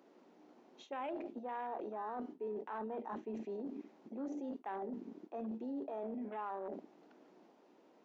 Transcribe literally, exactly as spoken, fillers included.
Shaikh Yahya bin Ahmed Afifi, Lucy Tan, and B N Rao.